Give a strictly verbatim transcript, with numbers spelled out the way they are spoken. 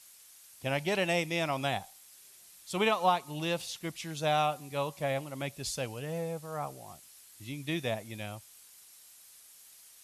Can I get an amen on that? So we don't like lift scriptures out and go, okay, I'm going to make this say whatever I want. Because you can do that, you know.